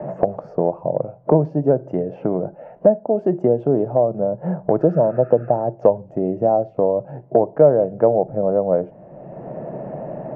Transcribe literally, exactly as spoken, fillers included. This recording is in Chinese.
封锁好了，故事就结束了。那故事结束以后呢，我就想再跟大家总结一下说，我个人跟我朋友认为